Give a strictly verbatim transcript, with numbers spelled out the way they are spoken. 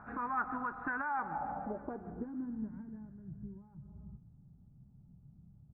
الصلاة والسلام مقدما على من سواه.